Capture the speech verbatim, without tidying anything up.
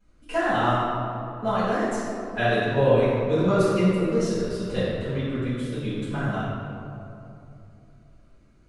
Can't. Like that?" added the boy, with a most infelicitous attempt to reproduce the Duke's manner.